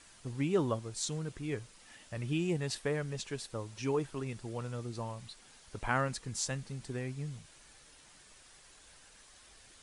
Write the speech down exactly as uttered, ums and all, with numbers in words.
The real lover soon appeared, and he and his fair mistress fell joyfully into one another's arms, the parents consenting to their union.